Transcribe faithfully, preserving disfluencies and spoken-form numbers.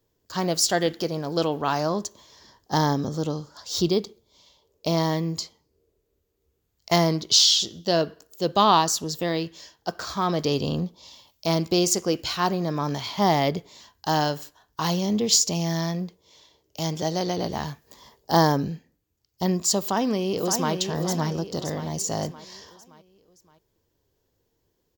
kind of started getting a little riled, um, a little heated. And and sh- the the boss was very accommodating and basically patting him on the head of, I understand, and la la la la la. Um, and so finally it was finally, my turn, was and my, I looked at her my, and I said,